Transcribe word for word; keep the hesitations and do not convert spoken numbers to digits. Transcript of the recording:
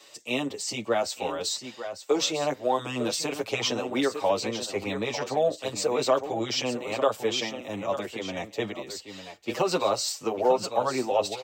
and seagrass forests. Oceanic warming, acidification that we are causing is taking a major toll, and so is our pollution and our fishing and other human activities. Because of us, the world's already lost